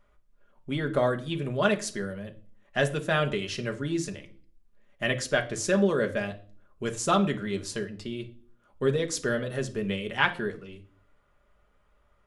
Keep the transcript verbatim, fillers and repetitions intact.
We regard even one experiment as the foundation of reasoning, and expect a similar event with some degree of certainty where the experiment has been made accurately.